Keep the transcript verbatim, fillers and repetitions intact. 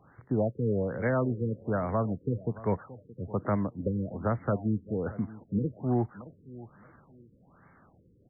aká je realizácia a hlavne čo všetko sa tam dá zasadiť mrkvu.